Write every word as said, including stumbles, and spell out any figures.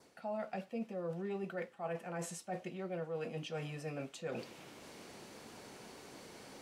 color. I think they're a really great product, and I suspect that you're going to really enjoy using them too.